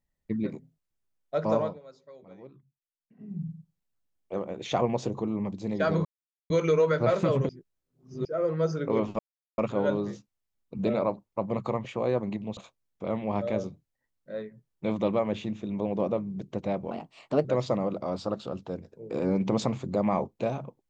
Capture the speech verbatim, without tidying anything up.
جيب لي. اكتر اه، وجبه ما مسحوبه انا دي. بقول الشعب المصري كله لما بيتزنق الشعب بيجيبها. كله ربع فرخه ورز. الشعب المصري كله فرخة شغال فيه. ورز. الدنيا اه. رب... ربنا كرم شوية بنجيب نسخة، فاهم؟ اه. وهكذا. ايوه. نفضل بقى ماشيين في الموضوع ده بالتتابع يعني. طب انت بس مثلا اقول اسالك سؤال تاني، اه، انت مثلا في الجامعة وبتاع